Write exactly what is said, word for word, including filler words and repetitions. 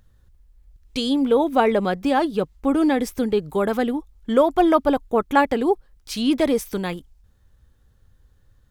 టీంలో వాళ్ళ మధ్య ఎప్పుడూ నడుస్తుండే గొడవలు, లోపల్లోపల కొట్లాటలు చీదరేస్తున్నాయి.